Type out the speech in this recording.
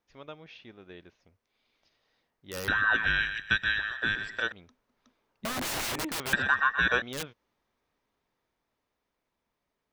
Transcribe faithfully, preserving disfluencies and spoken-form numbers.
em cima da mochila dele, assim. E aí ele pra mim. E a única vez da minha vida